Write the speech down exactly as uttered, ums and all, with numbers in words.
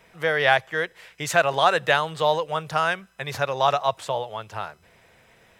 very accurate. He's had a lot of downs all at one time, and he's had a lot of ups all at one time.